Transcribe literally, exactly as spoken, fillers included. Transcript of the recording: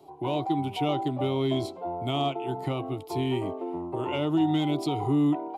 Welcome to Chuck and Billy's Not Your Cup of Tea, where every minute's a hoot